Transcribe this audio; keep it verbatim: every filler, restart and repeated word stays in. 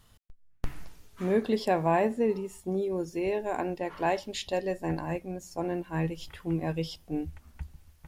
Möglicherweise ließ Niuserre an der gleichen Stelle sein eigenes Sonnenheiligtum errichten.